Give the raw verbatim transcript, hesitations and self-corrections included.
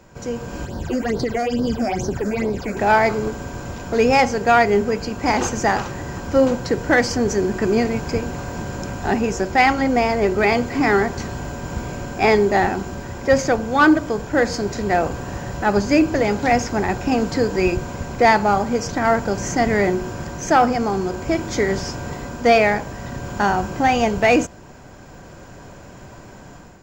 Even today he has a community garden. Well, he has a garden in which he passes out food to persons in the community. Uh, he's a family man, a grandparent, and uh, just a wonderful person to know. I was deeply impressed when I came to the Diboll Historical Center and saw him on the pictures there uh, playing bass.